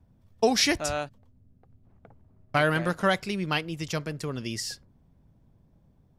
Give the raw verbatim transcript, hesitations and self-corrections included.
Oh shit! Uh, if I remember okay. correctly, we might need to jump into one of these.